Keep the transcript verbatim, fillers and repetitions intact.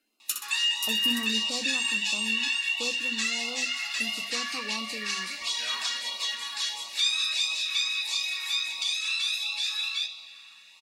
Al finalizar la campaña, fue premiado con su cuarto Guante de Oro.